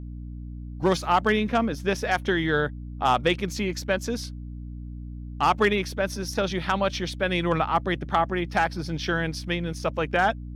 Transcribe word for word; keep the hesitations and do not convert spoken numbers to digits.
Gross operating income, is this after your uh, vacancy expenses? Operating expenses tells you how much you're spending in order to operate the property, taxes, insurance, maintenance, stuff like that.